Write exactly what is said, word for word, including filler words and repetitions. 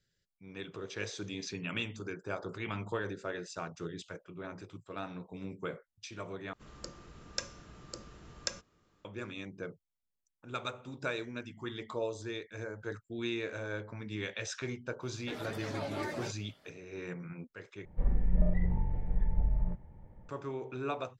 nel processo di insegnamento del teatro, prima ancora di fare il saggio, rispetto durante tutto l'anno, comunque ci lavoriamo. Ovviamente la battuta è una di quelle cose eh, per cui, eh, come dire, è scritta così, la devo dire così, ehm, perché proprio la battuta